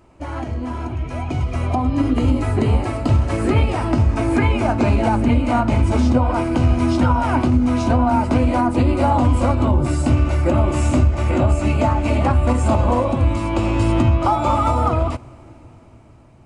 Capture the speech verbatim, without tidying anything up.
Om det är fler, fler, fler breda flyga men så snår, snår, snår breda flyga om så gross, gross, gross vi är i raffen så hårt.